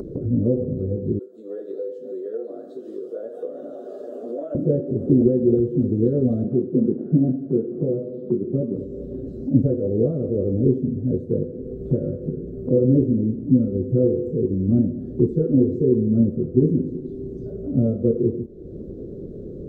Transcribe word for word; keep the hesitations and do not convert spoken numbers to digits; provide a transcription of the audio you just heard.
I think ultimately had to do with deregulation of the airlines. Did you get back far enough? One effect of deregulation of the airlines has been to transfer costs to the public. In fact, a lot of automation has that character. Automation, you know, they tell you it's saving money. It certainly is saving money for businesses, uh, but it